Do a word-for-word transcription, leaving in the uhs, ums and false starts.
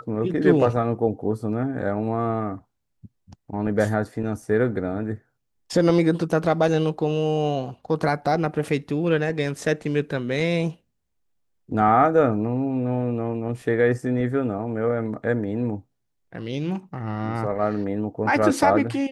Eu E tu? queria passar no concurso, né? É uma, uma liberdade financeira grande. Se eu não me engano, tu tá trabalhando como contratado na prefeitura, né? Ganhando sete mil também. Nada, não, não, não, não chega a esse nível, não. O meu é, é mínimo. É mínimo? Um Ah. salário mínimo Mas tu sabe que contratado.